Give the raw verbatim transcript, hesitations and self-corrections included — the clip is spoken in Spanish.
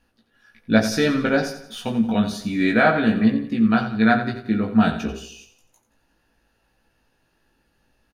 Las hembras son considerablemente más grandes que los machos.